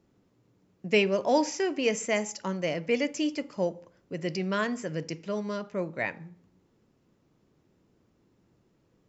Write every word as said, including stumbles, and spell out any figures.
They will also be assessed on their ability to cope with the demands of a diploma program.